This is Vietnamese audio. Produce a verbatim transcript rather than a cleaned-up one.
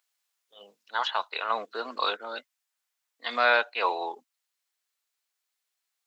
Ừm, năm sáu tiếng là cũng tương đối rồi. Nhưng mà, kiểu